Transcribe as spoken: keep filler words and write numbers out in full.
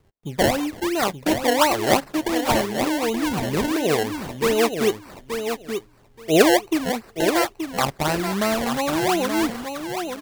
大事なことは忘れないようにメモをしておく。多くの人は当たり前のように